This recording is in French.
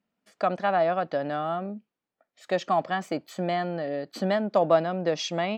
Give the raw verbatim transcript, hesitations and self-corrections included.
comme travailleur autonome, ce que je comprends, c'est que tu mènes, tu mènes ton bonhomme de chemin,